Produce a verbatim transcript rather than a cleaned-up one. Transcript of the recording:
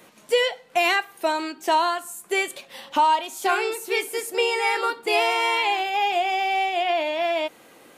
Du är fantastisk, har en chans hvis du smiler mot det.